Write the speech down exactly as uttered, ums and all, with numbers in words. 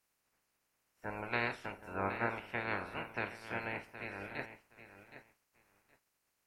Temla-asent daɣen amek ara rzent ar tsunayt tidelt.